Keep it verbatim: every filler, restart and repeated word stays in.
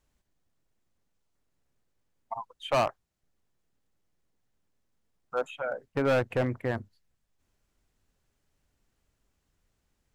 شعر. باشا كده كام كام؟